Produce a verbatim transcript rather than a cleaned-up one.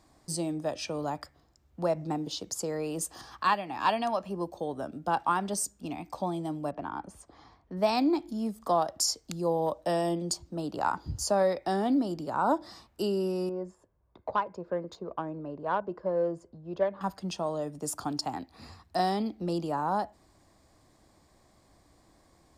Zoom virtual like web membership series. I don't know. I don't know what people call them, but I'm just, you know, calling them webinars. Then you've got your earned media. So earned media is quite different to own media because you don't have control over this content. Earned media